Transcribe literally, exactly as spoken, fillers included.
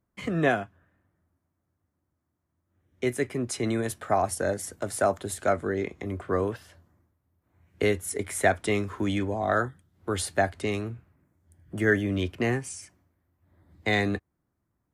No. It's a continuous process of self-discovery and growth. It's accepting who you are, respecting your uniqueness, and